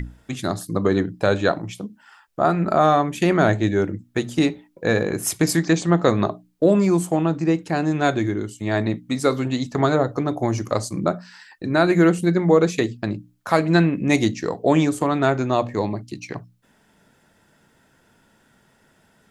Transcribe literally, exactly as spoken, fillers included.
Bu için aslında böyle bir tercih yapmıştım. Ben em, şeyi merak ediyorum. Peki e, spesifikleştirmek adına on yıl sonra direkt kendini nerede görüyorsun? Yani biz az önce ihtimaller hakkında konuştuk aslında. E, nerede görüyorsun dedim bu arada şey hani kalbinden ne geçiyor? on yıl sonra nerede ne yapıyor olmak geçiyor?